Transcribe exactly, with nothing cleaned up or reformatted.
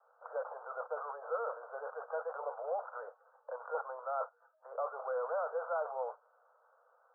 objections of the Federal Reserve is that it's a tentacle of Wall Street, and certainly not the other way around, as I will